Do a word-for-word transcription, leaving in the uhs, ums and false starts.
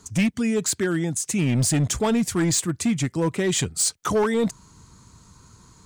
Deeply experienced teams in twenty-three strategic locations. Corient